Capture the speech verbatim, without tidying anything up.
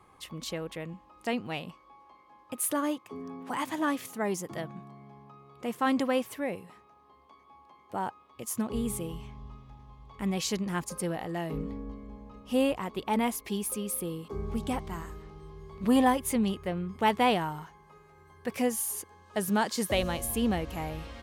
from children, don't we? It's like whatever life throws at them, they find a way through. But it's not easy, and they shouldn't have to do it alone. Here at the N S P C C, we get that. We like to meet them where they are, because as much as they might seem okay,